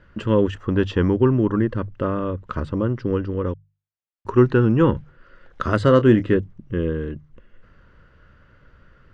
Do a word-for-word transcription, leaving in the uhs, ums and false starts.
신청하고 싶은데 제목을 모르니 답답, 가사만 중얼중얼하고. 그럴 때는요, 가사라도 이렇게 예,